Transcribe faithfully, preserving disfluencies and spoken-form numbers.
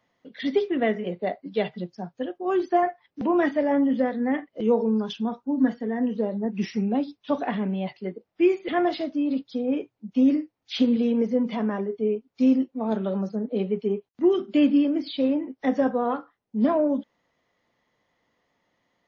kritik bir vəziyyətə gətirib çatdırıb. O yüzden bu məsələnin üzərinə yoğunlaşmaq, bu məsələnin üzərinə düşünmək çox əhəmiyyətlidir. Biz həmişə deyirik ki, dil kimliyimizin təməlidir, dil varlığımızın evidir. Bu dediyimiz şeyin əcəba nə olduğunu